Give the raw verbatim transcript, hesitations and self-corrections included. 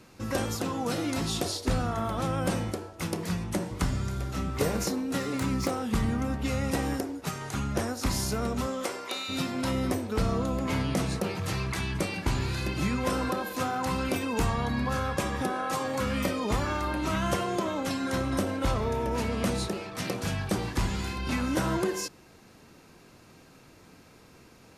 That's the way it should start. Dancing days are here again as the summer evening glows. You are my flower, you are my power, you are my woman who knows. You know it's